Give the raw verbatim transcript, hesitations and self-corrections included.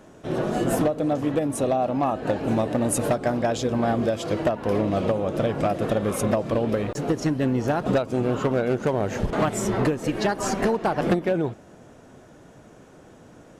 Sunt luat în evidență la armată, cum până să fac angajări mai am de așteptat o lună, două, trei, plată, trebuie să dau probei. Sunteți indemnizat? Da, sunt în șomaj. În șomaj. V-ați găsit ce ați căutat? Încă nu.